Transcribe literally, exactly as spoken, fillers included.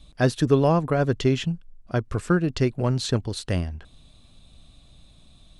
As to the law of gravitation, I prefer to take one simple stand.